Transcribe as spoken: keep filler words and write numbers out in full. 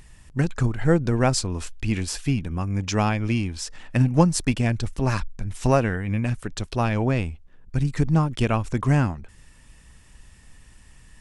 Redcoat heard the rustle of Peter's feet among the dry leaves, and at once began to flap and flutter in an effort to fly away, but he could not get off the ground.